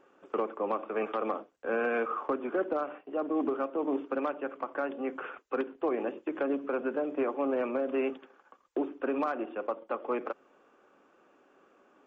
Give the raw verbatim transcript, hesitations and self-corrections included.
сродкаў масавай інфармацыі. Хоць гэта я быў бы гатовы ўспрымаць як паказнік прыстойнасці, калі прэзідэнт і ягоныя медыі устрымаліся пад такой